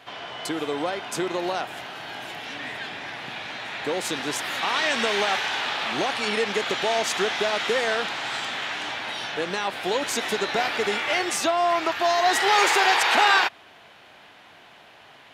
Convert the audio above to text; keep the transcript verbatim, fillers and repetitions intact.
Two to the right, two to the left. Golson just eyeing the left. Lucky he didn't get the ball stripped out there. And now floats it to the back of the end zone. The ball is loose and it's caught.